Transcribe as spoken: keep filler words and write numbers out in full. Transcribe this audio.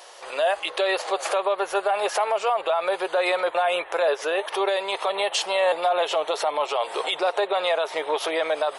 I to jest podstawowe zadanie samorządu, a my wydajemy na imprezy, które niekoniecznie należą do samorządu. I dlatego nieraz nie głosujemy nad